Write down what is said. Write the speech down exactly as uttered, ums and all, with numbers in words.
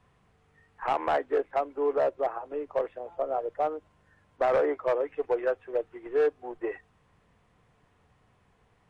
هم مجلس هم دولت و همه کارشناسان البته برای کارهایی که باید صورت بگیره بوده.